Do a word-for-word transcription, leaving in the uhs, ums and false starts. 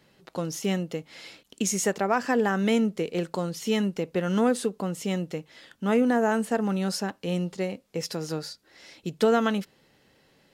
consciente. Y si se trabaja la mente, el consciente, pero no el subconsciente, no hay una danza armoniosa entre estos dos. Y toda manifestación